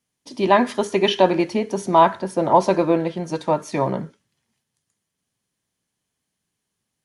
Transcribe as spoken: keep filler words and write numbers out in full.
Die langfristige Stabilität des Marktes in außergewöhnlichen Situationen.